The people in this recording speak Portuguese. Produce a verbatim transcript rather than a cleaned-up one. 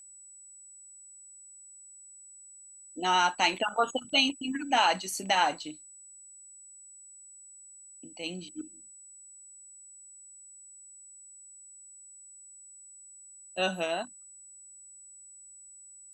Ah, tá. Então você pensa em mudar de cidade. Entendi. Aham.